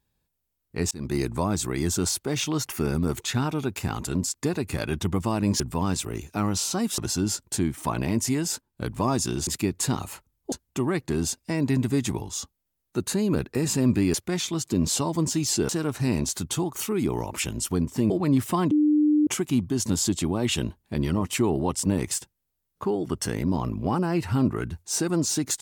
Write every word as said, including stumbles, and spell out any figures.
S M B Advisory is a specialist firm of chartered accountants dedicated to providing advisory are a safe services to financiers, advisors get tough, directors and individuals. The team at S M B, a specialist insolvency service, set of hands to talk through your options when things or when you find a tricky business situation and you're not sure what's next. Call the team on one eight hundred seven six